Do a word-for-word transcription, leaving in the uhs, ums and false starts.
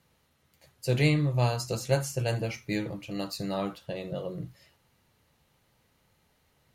Zudem war es das letzte Länderspiel unter Nationaltrainerin